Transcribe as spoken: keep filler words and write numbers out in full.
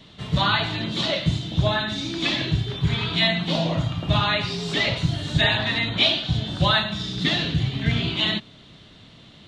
Five and six. One, two, three and four. Five, six, seven and eight. One, two, three and